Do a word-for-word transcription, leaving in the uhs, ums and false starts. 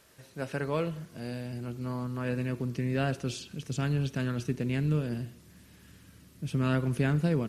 De hacer gol, eh, no, no, no había tenido continuidad estos, estos años, este año lo estoy teniendo, eh, eso me da confianza y bueno,